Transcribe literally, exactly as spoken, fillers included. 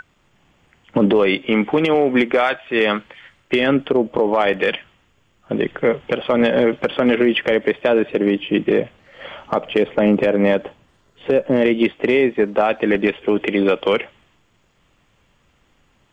Doi, impune o obligație pentru provideri, adică persoane, persoane juridice care prestează servicii de acces la internet, să înregistreze datele despre utilizatori.